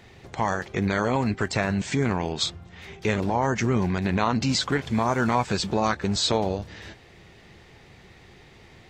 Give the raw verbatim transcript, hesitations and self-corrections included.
part in their own pretend funerals, in a large room in a nondescript modern office block in Seoul.